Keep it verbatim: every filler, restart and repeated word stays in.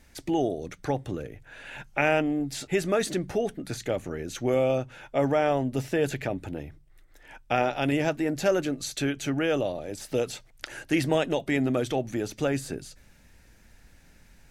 explored properly. And his most important discoveries were around the theatre company. Uh, and he had the intelligence to, to realise that these might not be in the most obvious places.